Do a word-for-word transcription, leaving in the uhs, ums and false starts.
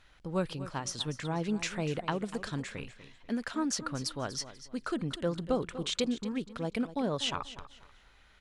The working classes were driving trade out of the country, and the consequence was we couldn't build a boat which didn't reek like an oil shop.